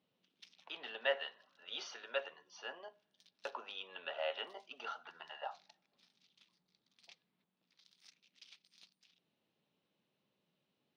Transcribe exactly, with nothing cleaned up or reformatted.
inelmaden d yiselmaden-nsen akked yinemhalen i ixeddmen da.